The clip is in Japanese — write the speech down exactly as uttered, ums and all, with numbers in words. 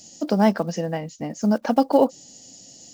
ことないかもしれないですね。そのタバコを